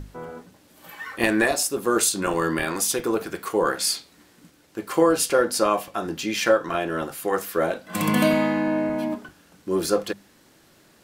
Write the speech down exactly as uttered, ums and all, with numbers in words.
And that's the verse to Nowhere Man. Let's take a look at the chorus. The chorus starts off on the G sharp minor on the fourth fret, moves up to